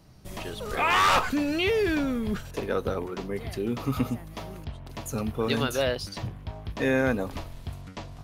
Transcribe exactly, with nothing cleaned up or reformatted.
Just ah, no! Take out that Widowmaker too. At some point. Do my best. Yeah, I know.